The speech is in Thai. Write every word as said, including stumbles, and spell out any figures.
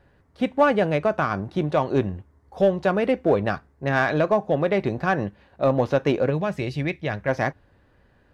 คิดว่ายังไงก็ตามคิมจองอึนคงจะไม่ได้ป่วยหนักนะฮะแล้วก็คงไม่ได้ถึงขั้นหมดสติหรือว่าเสียชีวิตอย่างกระแส